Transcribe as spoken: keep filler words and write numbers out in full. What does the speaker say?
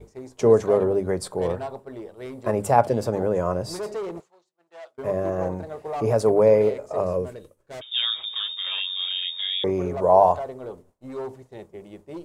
George wrote a really great score, and he tapped into something really honest, and he has a way of very raw